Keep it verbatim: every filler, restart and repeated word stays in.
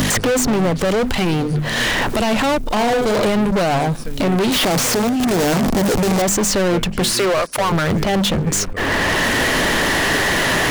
This gives me a bitter pain, but I hope all will end well, and we shall soon hear if it be necessary to pursue our former intentions.